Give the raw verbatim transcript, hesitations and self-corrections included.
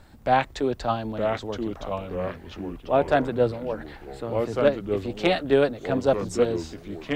back to a time when it was working properly. A lot of times it doesn't work. So if, it, if you can't do it and it comes up and says,